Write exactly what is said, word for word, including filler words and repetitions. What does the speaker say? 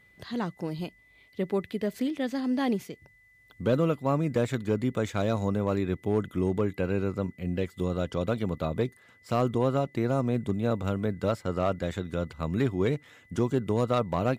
हलाक हुए हैं। रिपोर्ट की तफसील रजा हमदानी से। बैनुल-अक़वामी दहशतगर्दी पर शाया होने वाली रिपोर्ट ग्लोबल टेररिज्म इंडेक्स दो हज़ार चौदह के मुताबिक साल दो हज़ार तेरह में दुनिया भर में दस हजार दहशतगर्द हमले हुए, जो कि दो हज़ार बारह